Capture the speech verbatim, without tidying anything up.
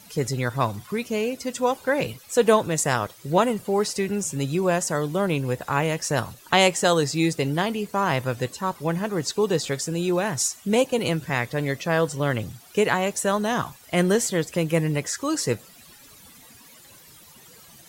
kids in your home, pre-K to twelfth grade. So don't miss out. One in four students in the U S are learning with I X L. I X L is used in ninety-five of the top one hundred school districts in the U S. Make an impact on your child's learning. Get I X L now. And listeners can get an exclusive